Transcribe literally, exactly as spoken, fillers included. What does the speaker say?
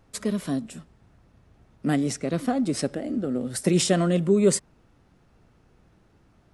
Scarafaggio. Ma gli scarafaggi, sapendolo, strisciano nel buio